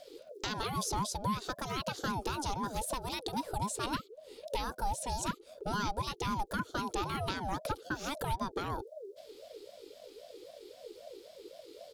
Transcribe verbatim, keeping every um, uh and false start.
আমাৰ ওচৰ চুবুৰীয়াসকলৰ এটা সন্তান জন্ম হৈছে বোলে তুমি শুনিছানে? তেওঁ কৈছিল যে মই বোলে তেওঁলোকৰ সন্তানৰ নাম ৰখাত সহায় কৰিব পাৰোঁ।